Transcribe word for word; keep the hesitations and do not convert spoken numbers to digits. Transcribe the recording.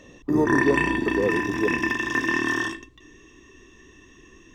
We will begin the daily beginning.